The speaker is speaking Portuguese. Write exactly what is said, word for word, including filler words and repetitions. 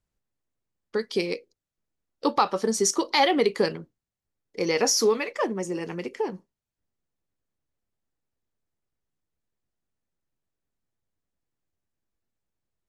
Porque o Papa Francisco era americano. Ele era sul-americano, mas ele era americano.